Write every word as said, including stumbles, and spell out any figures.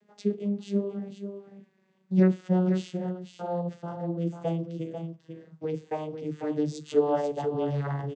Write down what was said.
to enjoy your fellowship. Oh, Father, we thank you. We thank you for this joy that we have